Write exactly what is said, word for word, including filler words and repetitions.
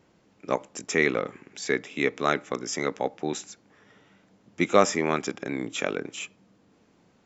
Doctor Taylor said he applied for the Singapore post because he wanted a new challenge.